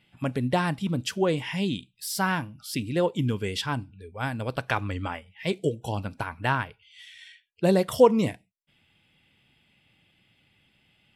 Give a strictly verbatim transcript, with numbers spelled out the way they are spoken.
มันเป็นด้านที่มันช่วยให้สร้างสิ่งที่เรียกว่า innovation หรือว่านวัตกรรมใหม่ๆให้องค์กรต่างๆได้หลายๆคนเนี่ย